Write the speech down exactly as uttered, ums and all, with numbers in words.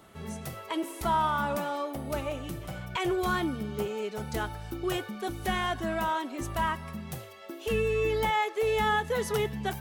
and far away, and one little duck with the feather on his back, he led the others with the